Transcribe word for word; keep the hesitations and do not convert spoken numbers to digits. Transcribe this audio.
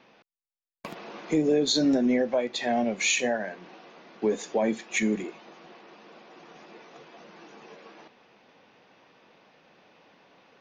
He lives in the nearby town of Sharon with wife Judy.